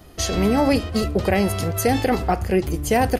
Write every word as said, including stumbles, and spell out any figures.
Шереметьевой и Украинским центром открытый театр